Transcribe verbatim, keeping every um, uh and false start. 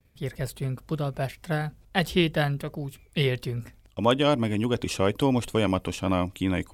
érkeztünk Budapestre. Egy héten csak úgy éltünk. A magyar meg a nyugati sajtó most folyamatosan a kínai